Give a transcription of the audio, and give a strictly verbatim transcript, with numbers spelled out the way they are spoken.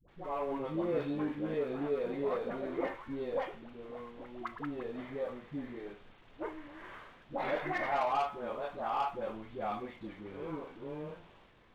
I don't want to yeah, yeah, yeah, yeah, yeah, yeah, yeah, you got me too good. That's how I felt. That's how I felt when y'all mixed it good.